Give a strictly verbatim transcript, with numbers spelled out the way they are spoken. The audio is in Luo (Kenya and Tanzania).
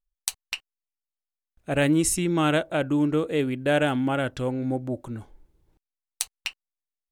Ranyisi mar adundo e wi daram maratong' mobukno.